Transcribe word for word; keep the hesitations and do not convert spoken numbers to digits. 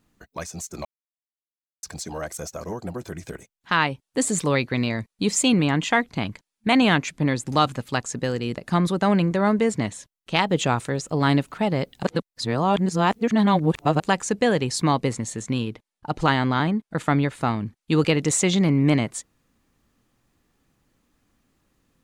Licensed in consumer access dot org, number thirty thirty. Hi, this is Lori Grenier. You've seen me on Shark Tank. Many entrepreneurs love the flexibility that comes with owning their own business. Kabbage offers a line of credit of the flexibility small businesses need. Apply online or from your phone. You will get a decision in minutes.